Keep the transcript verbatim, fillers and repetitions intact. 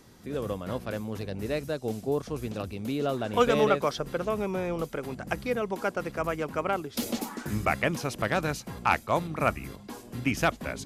Estic de broma, no? Farem música en directe, concursos, vindrà el Quim Vila, el Dani Pérez... Óigame una cosa, perdóneme una pregunta. ¿Aquí era el bocata de cavall al Cabrales? Vacances pagades a Com Ràdio. Dissabtes,